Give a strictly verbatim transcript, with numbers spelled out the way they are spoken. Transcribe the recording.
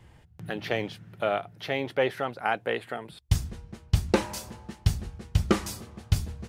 and change uh, change bass drums, add bass drums.